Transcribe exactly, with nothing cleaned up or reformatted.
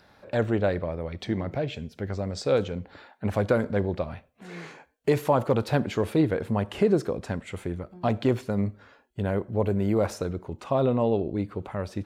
every day, by the way, to my patients, because I'm a surgeon, and if I don't, they will die. Mm. If I've got a temperature or fever, if my kid has got a temperature or fever, mm. I give them, you know, what in the U S they would call Tylenol, or what we call paracetamol.